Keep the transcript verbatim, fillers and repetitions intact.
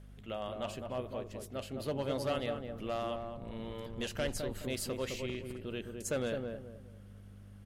dla naszych małych ojczyzn, naszym zobowiązaniem dla mm, mieszkańców miejscowości, w których chcemy